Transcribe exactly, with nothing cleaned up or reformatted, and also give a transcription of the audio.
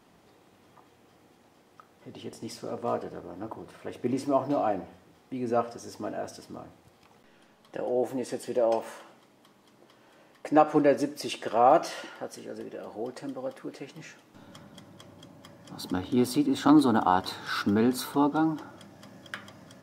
Hätte ich jetzt nicht so erwartet, aber na gut, vielleicht bilde ich es mir auch nur ein. Wie gesagt, das ist mein erstes Mal. Der Ofen ist jetzt wieder auf knapp hundertsiebzig Grad, hat sich also wieder erholt temperaturtechnisch. Was man hier sieht, ist schon so eine Art Schmelzvorgang.